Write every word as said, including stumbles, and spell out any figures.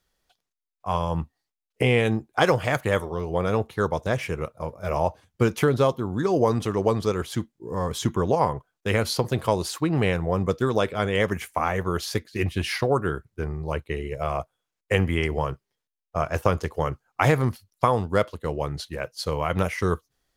Um, and I don't have to have a real one. I don't care about that shit at all. But it turns out the real ones are the ones that are super, uh, super long. They have something called a Swingman one, but they're like on average five or six inches shorter than like a uh, N B A one, uh, authentic one. I haven't found replica ones yet, so I'm not sure if